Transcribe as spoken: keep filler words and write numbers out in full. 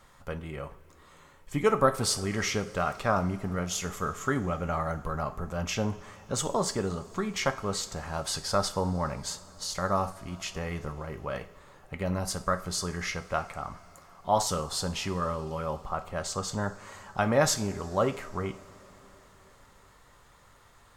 Bendio. If you go to breakfast leadership dot com, you can register for a free webinar on burnout prevention, as well as get a free checklist to have successful mornings. Start off each day the right way. Again, that's at breakfast leadership dot com. Also, since you are a loyal podcast listener, I'm asking you to like, rate,